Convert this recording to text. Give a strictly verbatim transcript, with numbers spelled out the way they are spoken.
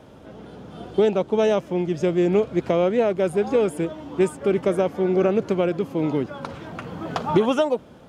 wenda kuba yafunga ivyo bintu bikaba bihagaze byose resitora ikazafungura n'utubare dufunguye bivuze ngo